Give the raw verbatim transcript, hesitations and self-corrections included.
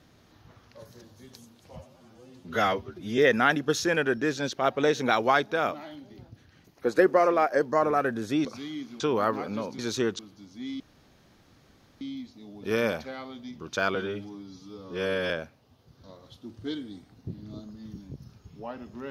Got yeah, ninety percent of the indigenous population got wiped out. Because they brought a lot. It brought a lot of disease, disease too. I know. Jesus here. It was disease. It was yeah. Brutality. Brutality. It was uh, yeah. Uh, stupidity. You know what I mean? And white aggression.